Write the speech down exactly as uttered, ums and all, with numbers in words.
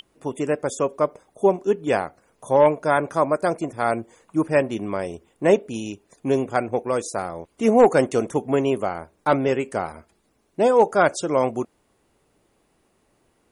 ผู้ที่ได้ประสบกับความอึดอยากของการเข้ามาตั้งถิ่นฐานอยู่แผ่นดินใหม่ในปีหนึ่งพันหกร้อยยี่สิบที่ฮู้กันจนทุกมื้อนี้ว่าอเมริกาในโอกาสฉลองบุตร